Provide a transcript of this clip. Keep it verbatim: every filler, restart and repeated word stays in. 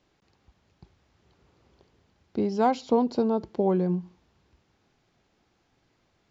пейзаж солнце над полем